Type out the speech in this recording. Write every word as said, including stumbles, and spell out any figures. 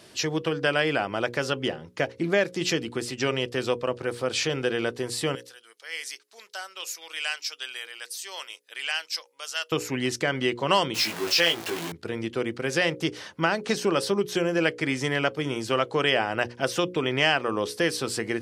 Ricevuto il Dalai Lama alla Casa Bianca, il vertice di questi giorni è teso proprio a far scendere la tensione tra i due paesi, puntando su un rilancio delle relazioni, rilancio basato sugli scambi economici, duecento gli imprenditori presenti, ma anche sulla soluzione della crisi nella penisola coreana. A sottolinearlo lo stesso segretario